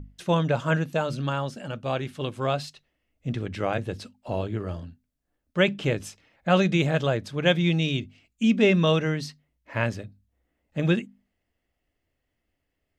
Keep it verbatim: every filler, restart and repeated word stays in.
transformed one hundred thousand miles and a body full of rust into a drive that's all your own. Brake kits, L E D headlights, whatever you need, eBay Motors has it. And with